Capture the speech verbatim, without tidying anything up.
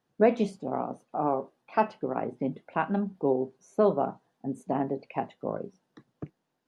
Registrars are categorized into Platinum, Gold, Silver, and Standard categories.